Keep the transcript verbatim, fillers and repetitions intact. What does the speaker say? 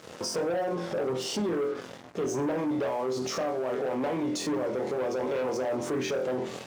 So one over here is ninety dollars, a travel light, or ninety-two dollars I think it was on Amazon, free shipping.